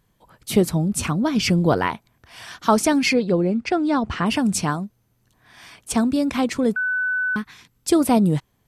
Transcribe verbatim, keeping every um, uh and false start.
却从墙外伸过来，好像是有人正要爬上墙。墙边开出了就在女孩